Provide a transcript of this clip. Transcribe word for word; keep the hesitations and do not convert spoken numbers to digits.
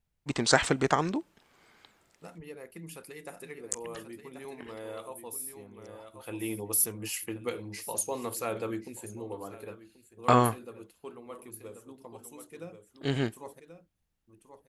تمساح في البيت عنده؟ لا يعني اكيد مش هتلاقيه تحت رجلك، هو بيكون ليهم آه، قفص يعني مخلينه، بس مش في الب... مش في اسوان نفسها، ده بيكون في النوبه بعد كده. الراجل اه. الخيل ده بتدخل له مركب فلوكه مخصوص كده، مهم. بتروح